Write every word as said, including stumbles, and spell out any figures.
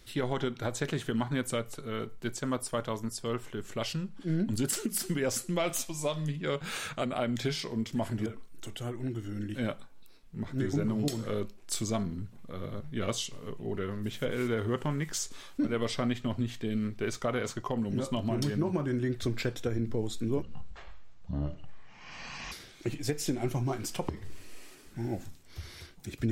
hier heute tatsächlich, wir machen jetzt seit äh, Dezember zweitausendzwölf Flaschen mhm. und sitzen zum ersten Mal zusammen hier an einem Tisch und machen die... Total ungewöhnlich. Ja, machen nee, die Sendung äh, zusammen. Äh, ja, oder Michael, der hört noch nichts, weil der wahrscheinlich noch nicht den... Der ist gerade erst gekommen, du ja, musst nochmal den... noch mal den Link zum Chat dahin posten, so. Ja. Ich setze den einfach mal ins Topic. Oh. Ich bin